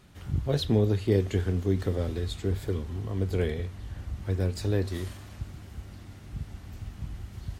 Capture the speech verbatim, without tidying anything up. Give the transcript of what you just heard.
Oes modd i chi edrych yn fwy gofalus drwy'r ffilm am y dre oedd ar y teledu?